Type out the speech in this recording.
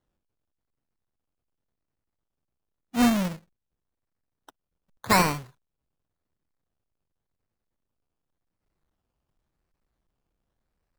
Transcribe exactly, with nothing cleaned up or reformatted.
อืมค่ะ